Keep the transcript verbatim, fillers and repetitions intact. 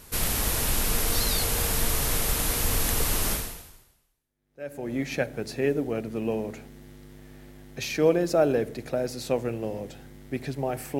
Therefore, you shepherds, hear the word of the Lord. As surely as I live, declares the sovereign Lord, because my flock